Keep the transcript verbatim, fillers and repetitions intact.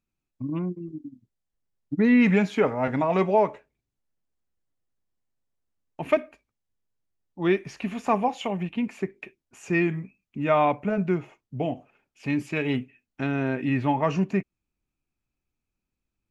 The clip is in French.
Hmm. Oui, bien sûr, Ragnar Lodbrok. En fait, oui, ce qu'il faut savoir sur Viking, c'est que c'est, il y a plein de, bon, c'est une série. Euh, ils ont rajouté